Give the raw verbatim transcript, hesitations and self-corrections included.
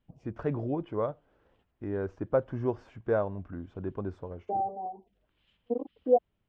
C'est très gros, tu vois, et euh, c'est pas toujours super non plus. Ça dépend des soirées, je trouve.